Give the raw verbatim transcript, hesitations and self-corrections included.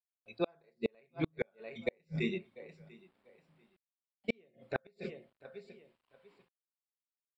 itu ada S D lain juga, S D lain tiga S D jadi tiga S D jadi tiga S D. Iya, tapi se- tapi se- tapi se-